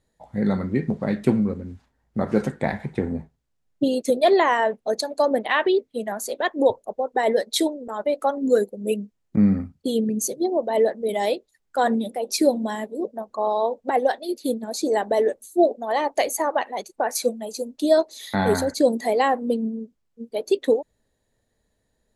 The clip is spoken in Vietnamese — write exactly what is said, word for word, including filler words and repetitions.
hay là mình viết một cái chung rồi mình nộp cho tất cả các trường nhỉ? Thì thứ nhất là ở trong Common App ý, thì nó sẽ bắt buộc có một bài luận chung nói về con người của mình, Ừ. thì mình sẽ viết một bài luận về đấy. Còn những cái trường mà ví dụ nó có bài luận ý, thì nó chỉ là bài luận phụ, nó là tại sao bạn lại thích vào trường này trường kia, để cho À, trường thấy là mình cái thích thú.